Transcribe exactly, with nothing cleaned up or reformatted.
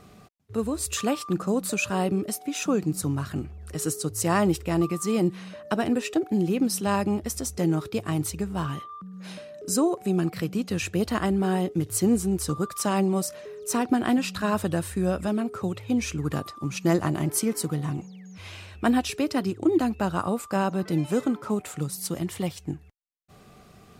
Bewusst schlechten Code zu schreiben, ist wie Schulden zu machen. Es ist sozial nicht gerne gesehen, aber in bestimmten Lebenslagen ist es dennoch die einzige Wahl. So wie man Kredite später einmal mit Zinsen zurückzahlen muss, zahlt man eine Strafe dafür, wenn man Code hinschludert, um schnell an ein Ziel zu gelangen. Man hat später die undankbare Aufgabe, den wirren Codefluss zu entflechten.